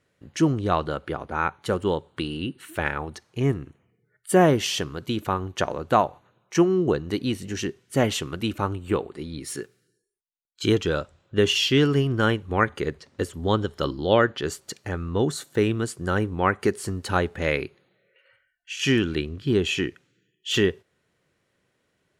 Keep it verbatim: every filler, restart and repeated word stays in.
重要的表达叫做 be found in， 在什么地方找得到，中文的意思就是在什么地方有的意思。接着 The Shili Night Market is one of the largest and most famous night markets in Taipei. 士林夜市是